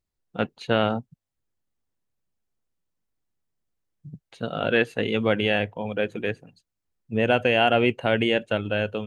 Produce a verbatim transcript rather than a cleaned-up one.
अच्छा। अच्छा, अरे सही है, बढ़िया है, कॉन्ग्रेचुलेशन। मेरा तो यार अभी थर्ड ईयर चल रहा है, तो